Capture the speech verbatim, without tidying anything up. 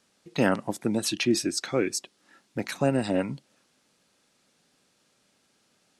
Town off the Massachusetts coast, McClenachan